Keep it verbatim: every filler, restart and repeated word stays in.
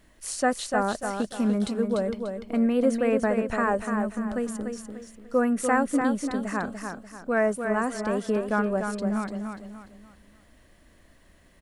Such thoughts he came into the wood, and made his way by the paths and open places, going south and east of the house, whereas the last day he had gone west and north.